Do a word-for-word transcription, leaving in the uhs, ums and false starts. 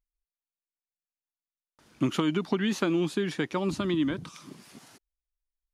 Donc sur les deux produits, c'est annoncé jusqu'à quarante-cinq millimètres.